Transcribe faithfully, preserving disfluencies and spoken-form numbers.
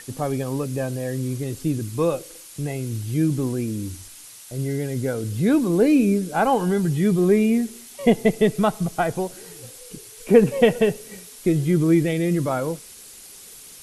you're probably going to look down there and you're going to see the book named Jubilees. And you're going to go, Jubilees? I don't remember Jubilees in my Bible. Because Jubilees ain't in your Bible.